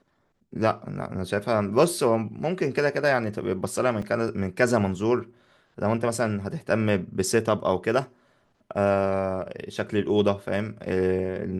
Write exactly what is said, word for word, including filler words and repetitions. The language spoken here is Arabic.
لا لا، انا شايفها، بص هو ممكن كده كده يعني تبقى تبص لها من كذا من كذا منظور. لو انت مثلا هتهتم بسيت اب او كده، آه شكل الاوضه، فاهم؟